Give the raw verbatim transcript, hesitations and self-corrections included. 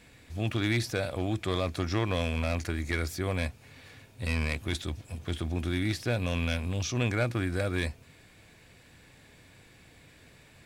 punto di vista, ho avuto l'altro giorno un'altra dichiarazione e in questo, in questo punto di vista non, non sono in grado di dare